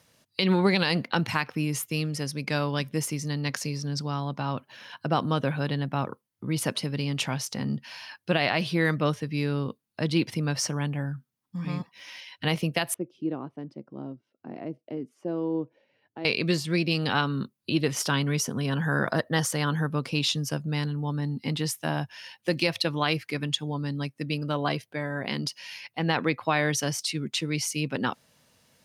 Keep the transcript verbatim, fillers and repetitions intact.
And we're going to un- unpack these themes as we go, like this season and next season as well, about about motherhood and about receptivity and trust. And but I, I hear in both of you a deep theme of surrender, mm-hmm. right? And I think that's the key to authentic love. I, I it's so. I was reading um, Edith Stein recently on her an essay on her vocations of man and woman, and just the the gift of life given to woman, like the being the life bearer, and and that requires us to to receive but not